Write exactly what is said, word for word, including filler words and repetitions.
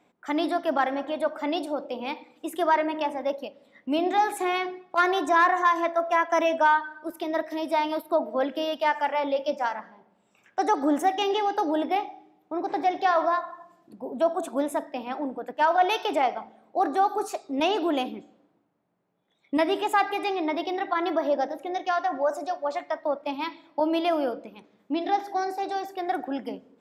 खनिजों के बारे में कि जो खनिज होते हैं इसके बारे में कैसे, देखिए मिनरल्स हैं, पानी जा रहा है तो क्या करेगा, उसके अंदर खनिज आएंगे, उसको घोल के ये क्या कर रहा है, लेके जा रहा है। तो जो घुल सकेंगे वो तो घुल गए, उनको तो जल क्या होगा, जो कुछ घुल सकते हैं उनको तो क्या होगा, लेके जाएगा। और जो कुछ नहीं घुले हैं नदी के साथ क्या जाएंगे, नदी के अंदर पानी बहेगा तो उसके अंदर क्या होता है, वो से जो पोषक तत्व होते हैं वो मिले हुए होते हैं। मिनरल्स कौन से, जो इसके अंदर घुल गए,